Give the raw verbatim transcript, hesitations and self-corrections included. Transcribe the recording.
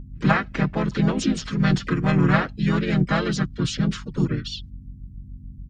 Pla que aporti nous instruments per valorar i orientar les actuacions futures.